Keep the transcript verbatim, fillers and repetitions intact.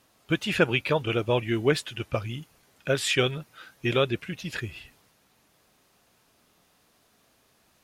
Petit fabricant de la banlieue ouest de Paris, Alcyon est l'un des plus titrés.